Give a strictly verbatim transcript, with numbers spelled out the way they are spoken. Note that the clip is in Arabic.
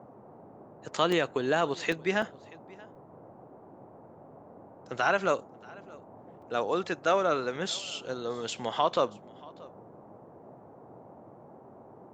ايطاليا كلها بتحيط بها. انت عارف لو لو قلت الدولة اللي مش اللي مش محاطة